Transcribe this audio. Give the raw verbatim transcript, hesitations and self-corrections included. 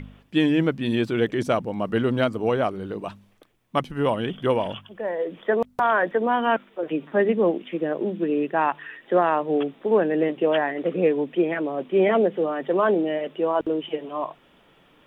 ပြင်ရေးမပြင်ရေးဆိုတဲ့ကိစ္စပေါ်မှာဘယ်လိုများသဘောရတယ်လို့ပါမဖြစ်ဖြစ်အောင်ပြောပါဦးဟုတ်ကဲ့ကျွန်မကျွန်မကဒီဖွဲ့စည်းပုံအခြေခံဥပဒေကကျွန်မဟိုပုံမှန်လည်းလည်းပြောရတယ်တကယ်ကိုပြင်ရမှာပြင်ရမှာဆိုတာကျွန်မအနေနဲ့ပြောရလို့ရှိရင်တော့